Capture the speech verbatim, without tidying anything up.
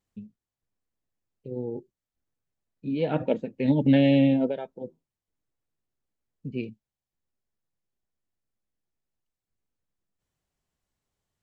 तो ये आप कर सकते हो अपने, अगर आपको। जी।